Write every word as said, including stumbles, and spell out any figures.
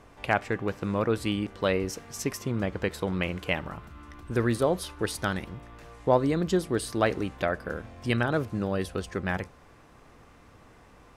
captured with the Moto Z Play's sixteen megapixel main camera. The results were stunning. While the images were slightly darker, the amount of noise was dramatic.